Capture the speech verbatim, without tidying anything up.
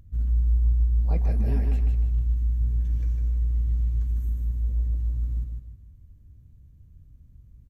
Like that neck.